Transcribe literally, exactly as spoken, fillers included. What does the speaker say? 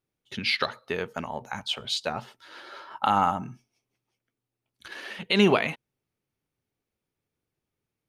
constructive and all that sort of stuff. Um, anyway,